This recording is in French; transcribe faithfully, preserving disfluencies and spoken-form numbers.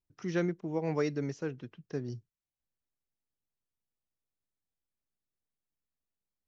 Plus jamais pouvoir envoyer de messages de toute ta vie.